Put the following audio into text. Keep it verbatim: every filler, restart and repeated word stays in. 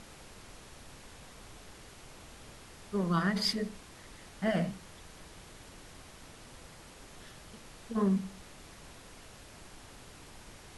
Tu acha? É. Hum.